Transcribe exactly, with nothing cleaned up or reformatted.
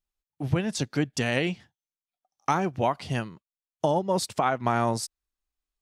when it's a good day, I walk him almost five miles